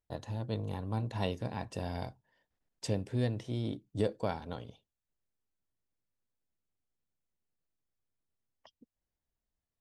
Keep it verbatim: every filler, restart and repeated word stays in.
แต่ถ้าเป็นงานมั่นไทยก็อาจจะเชิญเพื่อนที่เยอะกว่าหน่อย